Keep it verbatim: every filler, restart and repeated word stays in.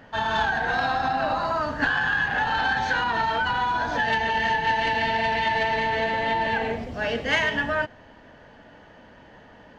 Ой, де